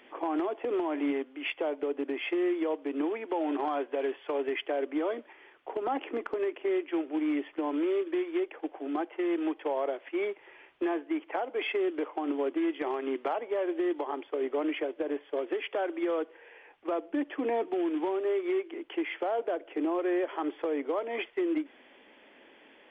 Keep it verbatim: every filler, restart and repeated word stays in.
امکانات مالی بیشتر داده بشه یا به نوعی با اونها از در سازش در بیایم، کمک میکنه که جمهوری اسلامی به یک حکومت متعارفی نزدیکتر بشه، به خانواده جهانی برگرده، با همسایگانش از در سازش در بیاد و بتونه به عنوان یک کشور در کنار همسایگانش زندگی